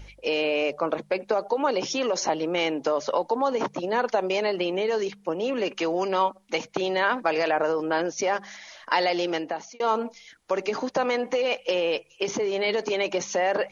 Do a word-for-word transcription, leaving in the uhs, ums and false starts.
eh, con respecto a cómo elegir los alimentos o cómo destinar también el dinero disponible que uno destina, valga la redundancia, a la alimentación, porque justamente eh, ese dinero tiene que ser